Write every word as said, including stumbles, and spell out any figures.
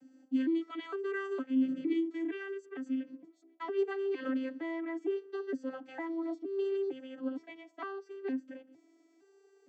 Y el mico león dorado en el límite reales brasileños habitan en el oriente de Brasil, donde solo quedan unos mil individuos en estado silvestre.